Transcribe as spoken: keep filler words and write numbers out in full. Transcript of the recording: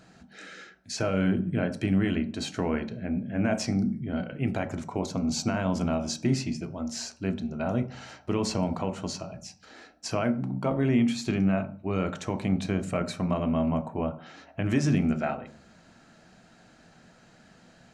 So, you know, it's been really destroyed, and, and that's in, you know, impacted, of course, on the snails and other species that once lived in the valley, but also on cultural sites. So I got really interested in that work, talking to folks from Malamamakua and visiting the valley.